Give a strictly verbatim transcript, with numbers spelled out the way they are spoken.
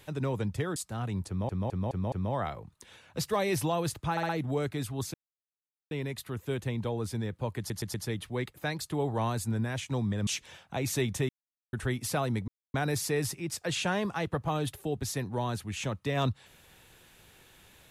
and the Northern Territory starting tomorrow. tomorrow. Australia's lowest paid workers will see an extra thirteen dollars in their pockets each week thanks to a rise in the national minimum. A C T Secretary Sally McManus says it's a shame a proposed four percent rise was shot down.